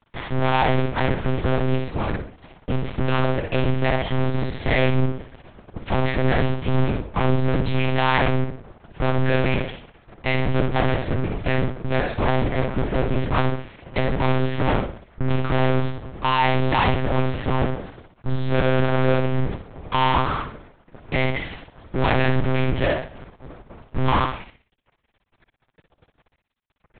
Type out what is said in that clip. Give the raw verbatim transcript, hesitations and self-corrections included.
Flying everybody's is not exactly the same functionality on the G line from the Mac and the Python, and that's why everybody's on, and also because I like also the R X when I'm doing the Mac.